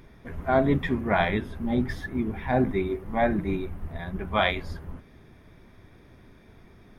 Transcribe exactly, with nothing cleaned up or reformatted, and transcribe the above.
Early to rise makes you healthy, wealthy, and wise.